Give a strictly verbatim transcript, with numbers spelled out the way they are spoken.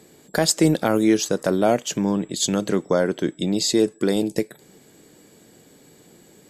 Custine argues that a large moon is not required to initiate plane technology.